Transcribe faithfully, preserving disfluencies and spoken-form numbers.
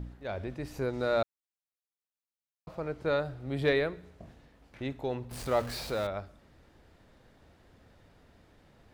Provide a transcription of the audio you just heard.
Ja, dit is een uh, van het uh, museum. Hier komt straks uh,